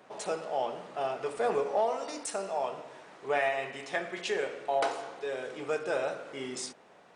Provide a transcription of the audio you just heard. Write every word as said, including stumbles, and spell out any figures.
turn on, uh, the fan will only turn on when the temperature of the inverter is